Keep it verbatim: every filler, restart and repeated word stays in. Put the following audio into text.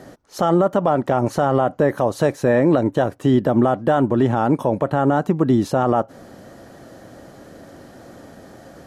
ศาลรัฐบาลกลางสหรัฐได้เข้าแทรกแซงหลังจากที่ดำรัสด้านบริหารของประธานาธิบดีสหรัฐ